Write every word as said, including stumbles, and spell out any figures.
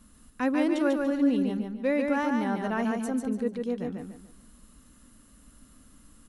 I ran joyfully to meet him, very glad now that I had something good to give him.